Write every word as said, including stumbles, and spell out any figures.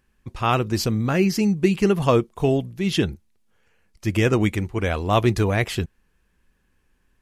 part of this amazing beacon of hope called Vision. Together we can put our love into action.